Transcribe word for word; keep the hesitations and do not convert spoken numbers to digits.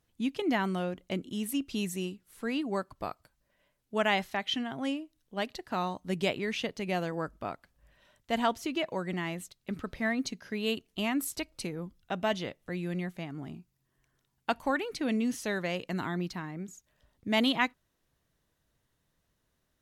you can download an easy-peasy free workbook, what I affectionately like to call the Get Your Shit Together workbook, that helps you get organized in preparing to create and stick to a budget for you and your family. According to a new survey in the Army Times, many act-